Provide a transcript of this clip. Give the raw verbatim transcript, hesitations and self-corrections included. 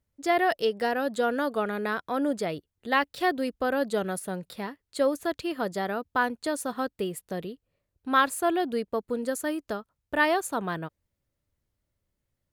ଦୁଇହଜାର ଏଗାର ଜନଗଣନା ଅନୁଯାୟୀ ଲାକ୍ଷାଦ୍ୱୀପର ଜନସଂଖ୍ୟା ଚଉଷଠି ହଜାର ପାଞ୍ଚଶହ ତେସ୍ତରି, ମାର୍ଶଲ ଦ୍ୱୀପପୁଞ୍ଜ ସହିତ ପ୍ରାୟ ସମାନ ।